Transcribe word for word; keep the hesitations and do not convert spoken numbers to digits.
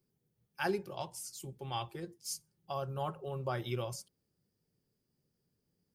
Aliprox supermarkets are not owned by Eros.